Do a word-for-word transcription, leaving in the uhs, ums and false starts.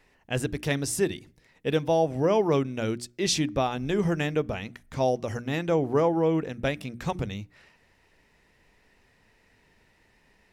As it became a city, it involved railroad notes issued by a new Hernando bank called the Hernando Railroad and Banking Company.